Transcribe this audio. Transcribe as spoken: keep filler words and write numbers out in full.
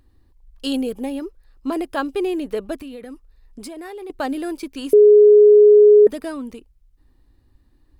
ఈ నిర్ణయం మన కంపెనీని దెబ్బతీయడం, జనాలని పనిలోంచి తీసేయడం బాధగా ఉంది.